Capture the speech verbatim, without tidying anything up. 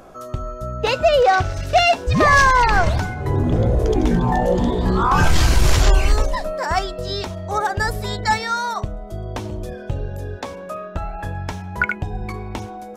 出てよステッチマン。太一、お腹すいたよ。